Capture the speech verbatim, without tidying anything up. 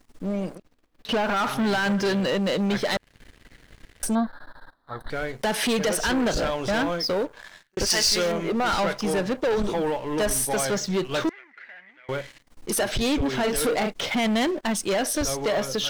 Schlaraffenland in, in, in nicht ein... Ne? Okay. Da fehlt das andere, ja, so. Das heißt, wir sind immer auf dieser Wippe und das, das was wir tun können, ist auf jeden Fall zu erkennen, als erstes, der erste Schritt,